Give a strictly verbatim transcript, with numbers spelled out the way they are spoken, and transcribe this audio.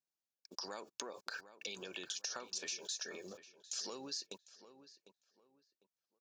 Grout Brook, a noted trout fishing stream, flows in flows in flows in